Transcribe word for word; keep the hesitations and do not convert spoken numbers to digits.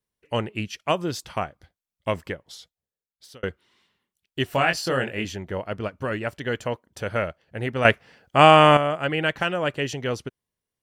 on each other's type of girls. So if I saw an Asian girl, I'd be like, bro, you have to go talk to her. And he'd be like, uh, I mean, I kind of like Asian girls, but